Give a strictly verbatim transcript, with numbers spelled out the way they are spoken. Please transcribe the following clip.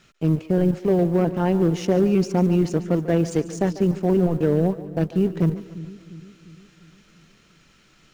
In Killing Floor Work I will show you some useful basic setting for your door that you can